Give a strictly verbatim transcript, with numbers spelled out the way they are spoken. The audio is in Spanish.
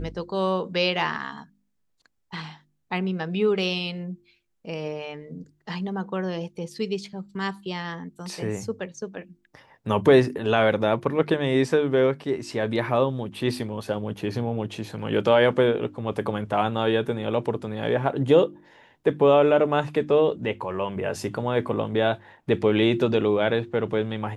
me tocó ver a, a Armin van Buuren, eh, ay, no me acuerdo de este Swedish House Mafia, entonces Sí. súper, súper. No, pues la verdad, por lo que me dices, veo que sí has viajado muchísimo, o sea, muchísimo, muchísimo. Yo todavía, pues, como te comentaba, no había tenido la oportunidad de viajar. Yo te puedo hablar más que todo de Colombia, así como de Colombia, de pueblitos, de lugares, pero pues me imagino